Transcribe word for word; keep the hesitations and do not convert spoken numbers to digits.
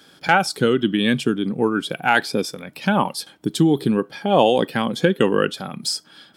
Passcode to be entered in order to access an account. The tool can repel account takeover attempts.